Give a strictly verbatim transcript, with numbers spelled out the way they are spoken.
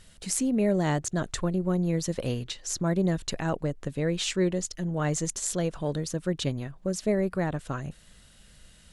To see mere lads not twenty-one years of age, smart enough to outwit the very shrewdest and wisest slaveholders of Virginia, was very gratifying.